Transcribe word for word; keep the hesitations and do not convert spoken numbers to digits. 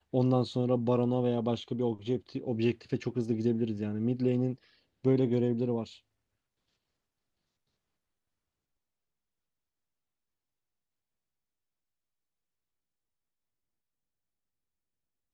Ondan sonra Baron'a veya başka bir objektif, objektife çok hızlı gidebiliriz yani. Mid lane'in böyle görevleri var.